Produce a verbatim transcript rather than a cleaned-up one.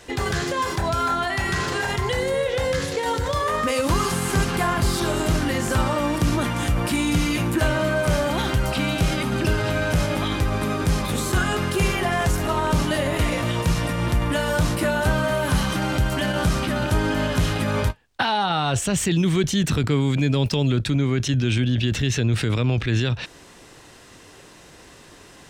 Ça, c'est le nouveau titre que vous venez d'entendre, le tout nouveau titre de Julie Pietri. Ça nous fait vraiment plaisir.